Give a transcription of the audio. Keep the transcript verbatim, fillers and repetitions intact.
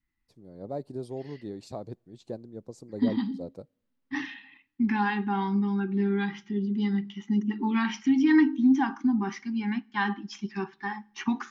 Etmiyor ya. Belki de zorlu diye hitap etmiyor. Hiç kendim yapasım da gelmiyor zaten. Galiba ondan olabilir, uğraştırıcı bir yemek kesinlikle. Uğraştırıcı yemek deyince aklıma başka bir yemek geldi: içli köfte. Çok